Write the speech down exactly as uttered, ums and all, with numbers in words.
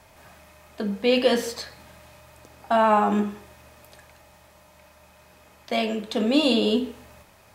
the biggest um, thing to me